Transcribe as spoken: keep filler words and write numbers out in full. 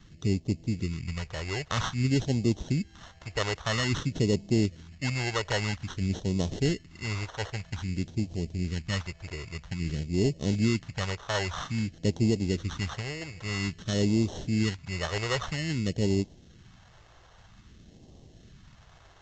que, que plus de, de matériaux. Un millième de prix qui permettra là aussi de s'adapter aux nouveaux matériaux qui sont mis sur le marché, et aux extensions de cuisine de prix qui ont été mises en place depuis le, le premier janvier. Un lieu qui permettra aussi d'accueillir des associations, de travailler sur de la rénovation, de matériaux